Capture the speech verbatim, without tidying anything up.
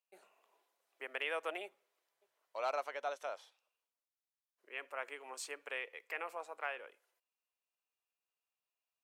Bienvenido, Tony. Hola, Rafa, ¿qué tal estás? Bien, por aquí como siempre. ¿Qué nos vas a traer hoy?